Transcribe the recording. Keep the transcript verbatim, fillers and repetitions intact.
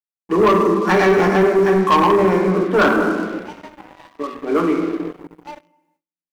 Đúng không? Anh anh anh anh, anh có tức là nói gì?